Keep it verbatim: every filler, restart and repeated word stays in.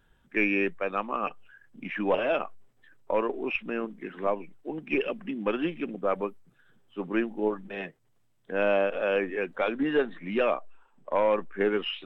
कि ये Panama issue आया और उसमें उनके खिलाफ उनकी अपनी मर्जी के मुताबिक सुप्रीम कोर्ट ने कागनिजेंस लिया और फिर